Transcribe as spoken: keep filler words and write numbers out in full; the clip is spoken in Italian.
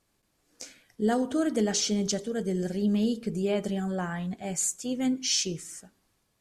L'autore della sceneggiatura del remake di Adrian Lyne è Stephen Schiff.